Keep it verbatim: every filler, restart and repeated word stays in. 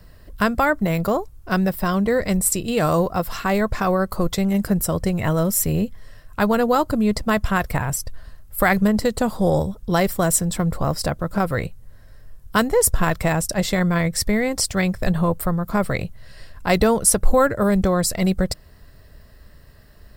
I'm Barb Nangle. I'm the founder and C E O of Higher Power Coaching and Consulting, L L C. I want to welcome you to my podcast, Fragmented to Whole, Life Lessons from twelve-Step Recovery. On this podcast, I share my experience, strength, and hope from recovery. I don't support or endorse any particular